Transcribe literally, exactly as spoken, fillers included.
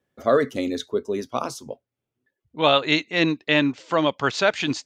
hurricane as quickly as possible. Well, it, and and from a perception